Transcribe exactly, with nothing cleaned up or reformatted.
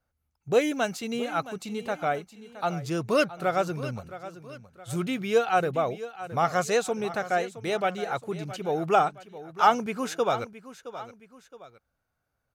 बै मानसिनि आखुथिनि थाखाय आं जोबोद रागा जोंदोंमोन। जुदि बियो आरोबाव माखासे समनि थाखाय बेबादि आखु दिन्थिबावोब्ला आं बिखौ सोबागोन।